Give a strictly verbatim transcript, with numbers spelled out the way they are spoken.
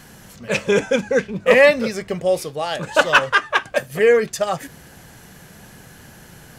no and he's a compulsive liar, so very tough.